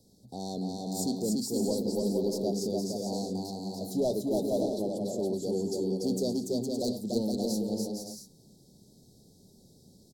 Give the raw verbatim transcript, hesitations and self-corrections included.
um, sequence that one of the ones we're discussing, and a few other cool products which I'm sure we'll get into. Peter, thank you for joining us.